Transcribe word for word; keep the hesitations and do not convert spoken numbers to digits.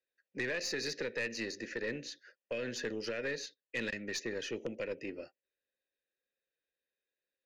Diverses estratègies diferents poden ser usades en la investigació comparativa.